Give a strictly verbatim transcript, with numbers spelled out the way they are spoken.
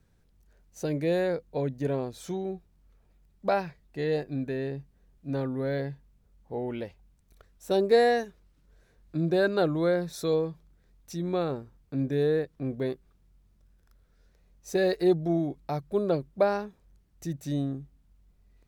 Sangge'e ojira su ɓah ke nde nalwe hole. Sangge'e nde nalwe so tima nde ngbe se ebu akunda kpah titi.